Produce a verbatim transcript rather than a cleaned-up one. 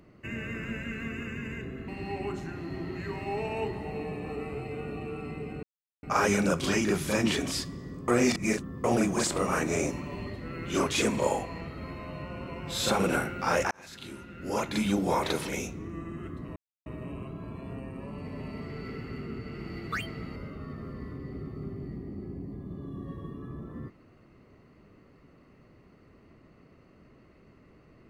I am the Blade of Vengeance. Pray it only whisper my name. Yojimbo. Summoner, I ask you, what do you want of me?